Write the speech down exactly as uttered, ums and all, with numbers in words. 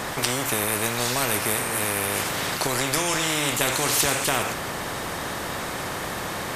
Praticamente ed è normale che eh, corridori da corsi a T A D